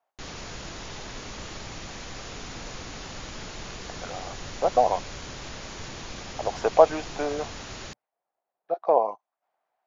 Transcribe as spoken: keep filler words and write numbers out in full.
D'accord. Alors c'est pas juste... euh, D'accord.